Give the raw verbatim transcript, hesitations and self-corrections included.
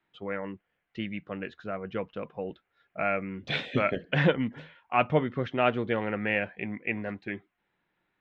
away on T V pundits because I have a job to uphold. Um, but um, I'd probably push Nigel de Jong and Amir in, in them two.